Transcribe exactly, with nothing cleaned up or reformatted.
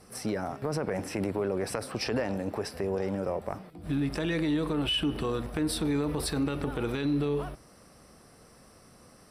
Zia, cosa pensi di quello che sta succedendo in queste ore in Europa? L'Italia che io ho conosciuto, penso che dopo sia andato perdendo